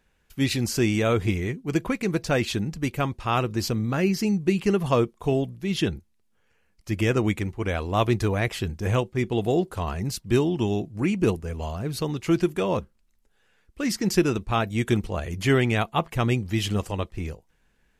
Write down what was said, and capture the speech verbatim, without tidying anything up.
Vision C E O here with a quick invitation to become part of this amazing beacon of hope called Vision. Together we can put our love into action to help people of all kinds build or rebuild their lives on the truth of God. Please consider the part you can play during our upcoming Vision-a-thon appeal.